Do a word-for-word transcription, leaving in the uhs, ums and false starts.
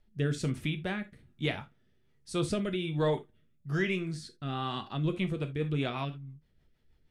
there's some feedback. Yeah. So somebody wrote, greetings, uh, I'm looking for the bibliog...